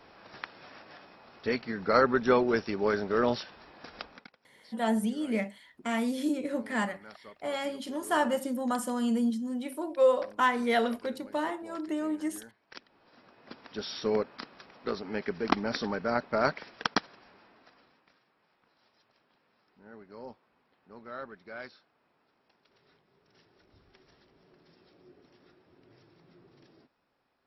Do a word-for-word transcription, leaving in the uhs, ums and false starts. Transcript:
Take your garbage out with you, boys and girls. Brasília, aí o cara, é, a gente não sabe dessa informação ainda, a gente não divulgou. Aí ela ficou tipo, ai meu Deus, disso. Just so it doesn't make a big mess on my backpack. There we go. No garbage, guys.